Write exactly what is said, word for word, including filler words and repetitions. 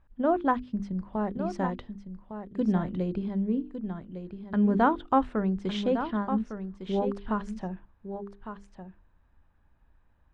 Lord Lackington quietly Lord said, Lackington quietly "Good night, Lady Henry." Good night, Lady Henry. And without offering to and shake hands, offering to walked shake past hands, her. Walked past her.